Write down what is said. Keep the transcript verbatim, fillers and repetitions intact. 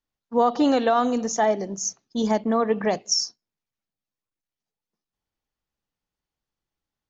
Walking along in the silence, he had no regrets.